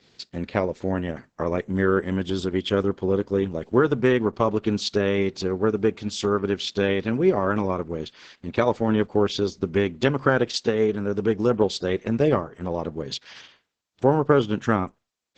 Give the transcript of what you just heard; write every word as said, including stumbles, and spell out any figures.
and California are like mirror images of each other politically. Like, we're the big Republican state, or we're the big conservative state, and we are in a lot of ways. And California, of course, is the big Democratic state, and they're the big liberal state, and they are in a lot of ways. Former President Trump